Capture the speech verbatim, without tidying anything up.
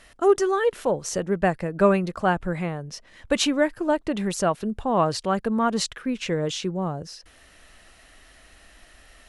"Oh, delightful," said Rebecca, going to clap her hands, but she recollected herself and paused like a modest creature as she was.